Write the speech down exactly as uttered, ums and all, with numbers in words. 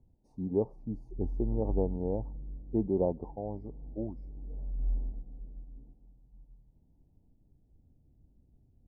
si leur fils est seigneur d'Asnières et de la Grange Rouge.